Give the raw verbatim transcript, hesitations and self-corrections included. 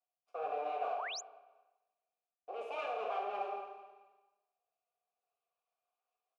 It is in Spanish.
Febrero. Diciembre también.